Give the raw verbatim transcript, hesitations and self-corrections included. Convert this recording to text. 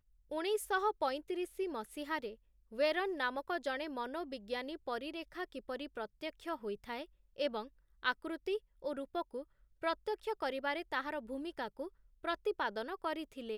ଉଣେଇଶଶହ ପଇଁତିରିଶି ମସିହାରେ ୱେରନ୍ ନାମକ ଜଣେ ମନୋବିଜ୍ଞାନୀ ପରିରେଖା କିପରି ପ୍ରତ୍ୟକ୍ଷ ହୋଇଥାଏ ଏବଂ ଆକୃତି ଓ ରୂପକୁ ପ୍ରତ୍ୟକ୍ଷ କରିବାରେ ତାହାର ଭୂମିକାକୁ ପ୍ରତିପାଦନ କରିଥିଲେ ।